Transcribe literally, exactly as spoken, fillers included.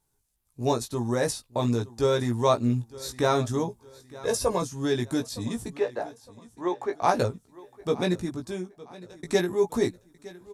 wants to rest on the dirty, rotten scoundrel. There's someone's really good to you. You forget that real quick. I don't, but many people do. You get it real quick.